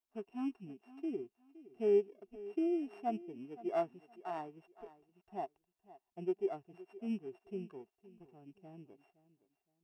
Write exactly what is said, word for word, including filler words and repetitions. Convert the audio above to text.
Her countenance, too, carried a peculiar something that the artist's eye was quick to detect, and that the artist's fingers tingled to put on canvas.